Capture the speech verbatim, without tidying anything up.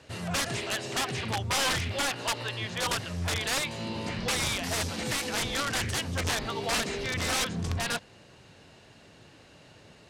This is Constable Murray Black of the New Zealand P D. We have sent a unit into Back of the Wire Studios and a